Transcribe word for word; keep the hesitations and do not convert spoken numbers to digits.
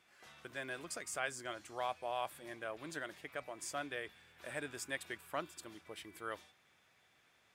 But then it looks like size is going to drop off, and uh, winds are going to kick up on Sunday ahead of this next big front that's going to be pushing through.